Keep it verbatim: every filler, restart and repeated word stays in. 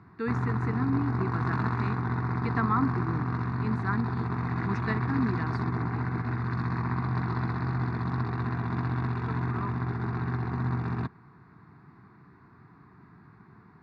تو اس سلسلہ میں یہ وضاحت ہے کہ تمام علوم انسان کی مشترکہ میراث ہوتی ہے۔